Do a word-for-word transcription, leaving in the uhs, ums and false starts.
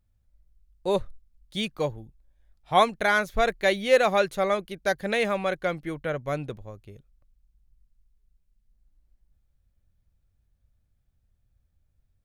ओह की कहू, हम ट्रांसफर कइये रहल छलहुँ कि तखनहि हमर कम्प्यूटर बन्द भऽ गेल।